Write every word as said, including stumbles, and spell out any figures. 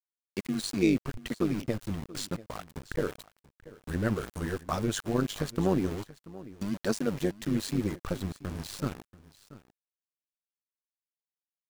If you see a particularly handsome snowbot or parrot, remember, for your father sworn's testimonials, he doesn't object to receive a present from his son.